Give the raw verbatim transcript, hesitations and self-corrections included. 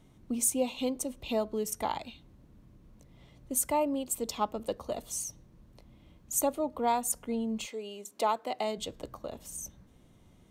We see a hint of pale blue sky. The sky meets the top of the cliffs. Several grass-green trees dot the edge of the cliffs.